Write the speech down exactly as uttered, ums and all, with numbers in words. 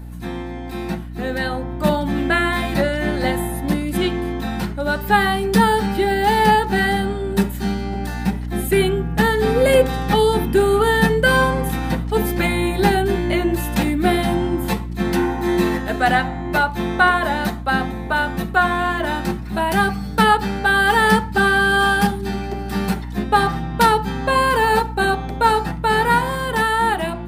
Welkom bij de les muziek, wat fijn dat je bent. Zing een lied of doe een dans, of speel een instrument. Para pa para pa pa para para pa para pa pa pa para pa pa para.